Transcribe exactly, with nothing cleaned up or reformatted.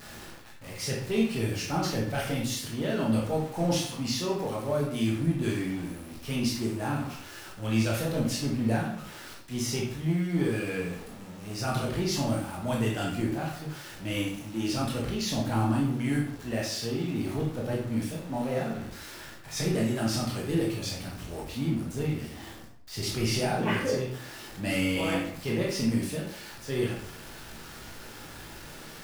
Excepté que je pense que le parc industriel, on n'a pas construit ça pour avoir des rues de quinze pieds de large. On les a faites un petit peu plus larges, puis c'est plus... Euh, les entreprises sont, à moins d'être dans le vieux parc, là, mais les entreprises sont quand même mieux placées, les routes peut-être mieux faites. Montréal, essaye d'aller dans le centre-ville avec un cinquante-trois pieds, on va dire, c'est spécial, là, mais ouais. Québec, c'est mieux fait. T'sais,